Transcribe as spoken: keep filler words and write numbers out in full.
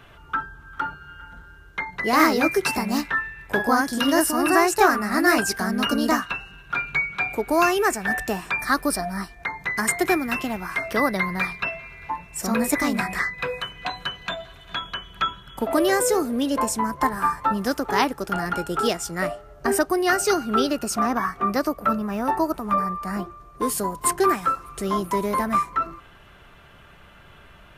やあ、よく来たね。ここは君が存在してはならない時間の国だ。ここは今じゃなくて過去じゃない。明日でもなければ今日でもない。そんな世界なんだ。ここに足を踏み入れてしまったら二度と帰ることなんてできやしない。あそこに足を踏み入れてしまえば二度とここに迷い込むこともなんてない。嘘をつくなよ、トゥイードゥルーダメ。